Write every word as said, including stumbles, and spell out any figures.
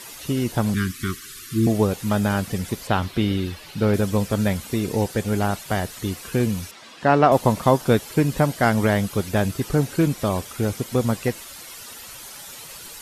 ที่ทำงานกับ YouWord มานานถึงสิบสามปีโดยดำรงตำแหน่ง ซี อี โอ เป็นเวลาแปดปีครึ่งการลาออกของเขาเกิดขึ้นท่ามกลางแรงกดดันที่เพิ่มขึ้นต่อเครือซุปเปอร์มาร์เก็ต